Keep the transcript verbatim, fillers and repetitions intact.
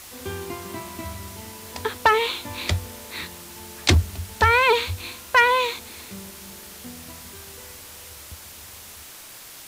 ប៉ាប៉ាប៉ា